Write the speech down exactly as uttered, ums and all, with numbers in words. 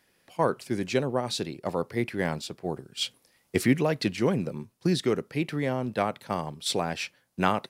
part through the generosity of our Patreon supporters. If you'd like to join them, please go to patreon dot com slash not